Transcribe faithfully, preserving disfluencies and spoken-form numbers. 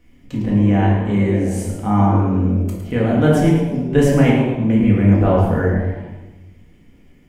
Quintanilla is, um, here, let, let's see if this might maybe ring a bell for